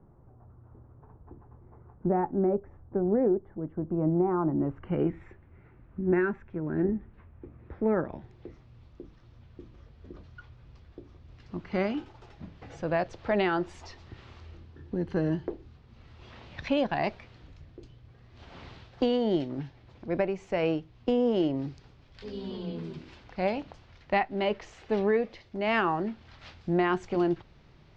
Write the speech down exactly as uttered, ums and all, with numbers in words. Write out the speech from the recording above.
that makes the root, which would be a noun in this case, masculine plural. Okay? So that's pronounced with a chirek. Im. Everybody say im. Im. Okay? That makes the root noun masculine.